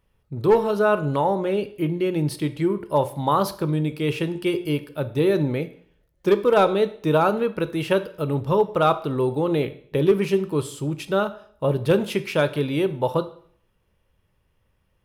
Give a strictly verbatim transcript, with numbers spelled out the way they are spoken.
दो हज़ार नौ में Indian institute of mass communication के एक अध्ययन में त्रिपुरा में तिरानवे प्रतिशत अनुभव प्राप्त लोगों ने टेलीविज़न को सूचना और जनशिक्षा के लिए बहुत